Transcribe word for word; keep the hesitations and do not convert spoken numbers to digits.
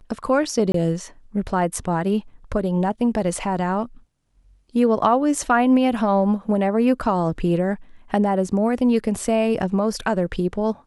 "Of course it is," replied Spotty, putting nothing but his head out. "You will always find me at home whenever you call, Peter, and that is more than you can say of most other people."